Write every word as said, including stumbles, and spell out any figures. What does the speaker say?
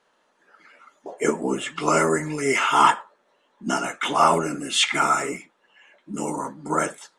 It was glaringly hot, not a cloud in the sky, nor a breath